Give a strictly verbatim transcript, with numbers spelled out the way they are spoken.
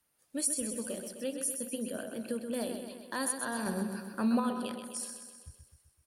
Mister Bucket brings the finger into play, as an emollient.